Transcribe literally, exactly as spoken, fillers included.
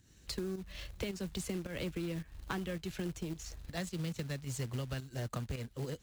to tenth of December every year under different themes. As you mentioned, that is a global uh, campaign.